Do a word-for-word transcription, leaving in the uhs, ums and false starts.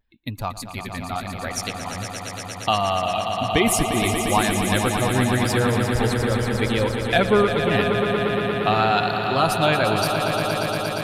intoxicated and not in the right state of mind. Uh, basically, why I'm never covering ReZero in a post-production video ever again. Uh, last night I was